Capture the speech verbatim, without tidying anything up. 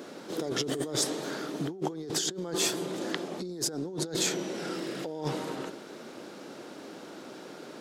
tak żeby was długo nie trzymać i nie zanudzać. O